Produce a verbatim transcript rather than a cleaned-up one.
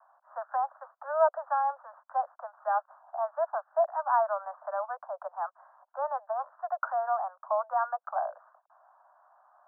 Sir Francis threw up his arms and stretched himself, as if a fit of idleness had overtaken him, then advanced to the cradle and pulled down the clothes.